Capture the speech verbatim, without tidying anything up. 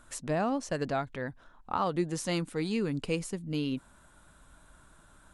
"Belle," said the doctor, "I'll do the same for you in case of need."